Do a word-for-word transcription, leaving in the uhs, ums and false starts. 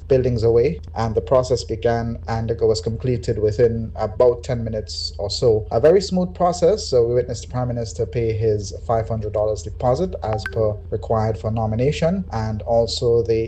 buildings away, and the process began, and it was completed within about ten minutes or so. A very smooth process. So we witnessed the Prime Minister pay his five hundred dollars deposit as per required for nomination, and also the